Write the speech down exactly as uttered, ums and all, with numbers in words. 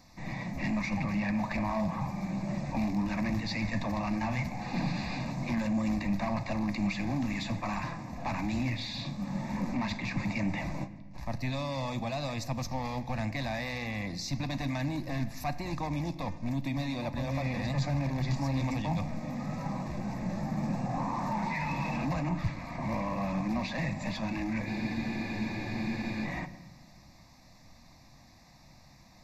Nosotros ya hemos quemado, como vulgarmente se dice, todas las naves y lo hemos intentado hasta el último segundo y eso para, para mí es más que suficiente. Partido igualado, estamos con, con Anquela, ¿eh? Simplemente el, mani, el fatídico minuto, minuto y medio de la primera parte. ¿eh? ¿Es el nerviosismo del equipo? Bueno, uh, no sé, exceso de nerviosismo.